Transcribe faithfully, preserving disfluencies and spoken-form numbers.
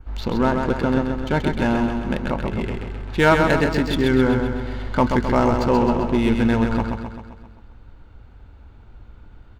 So right click on it, drag it down, make copy here. If you haven't edited your uh, config file at all, that will be your vanilla copy.